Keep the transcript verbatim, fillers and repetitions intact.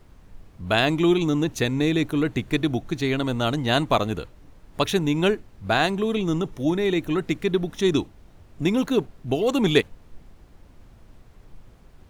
ബാംഗ്ലൂരിൽ നിന്ന് ചെന്നൈയിലേക്കുള്ള ticket book ചെയ്യണമെന്നാണ് ഞാൻ പറഞ്ഞത്, പക്ഷേ നിങ്ങൾ ബാംഗ്ലൂരിൽ നിന്ന് പൂനെയിലേക്കുള്ള ടിക്കറ്റ് ബുക്ക് ചെയ്തു. നിങ്ങൾക്ക് ബോധമില്ലേ?